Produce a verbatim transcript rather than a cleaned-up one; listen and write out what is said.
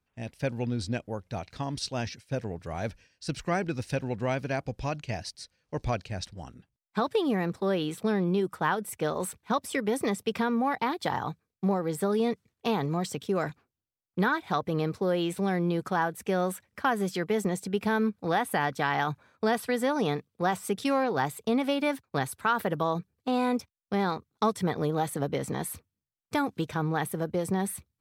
at federalnewsnetwork.com slash Federal Drive. Subscribe to the Federal Drive at Apple Podcasts or Podcast One. Helping your employees learn new cloud skills helps your business become more agile, more resilient, and more secure. Not helping employees learn new cloud skills causes your business to become less agile, less resilient, less secure, less innovative, less profitable, and, well, ultimately less of a business. Don't become less of a business.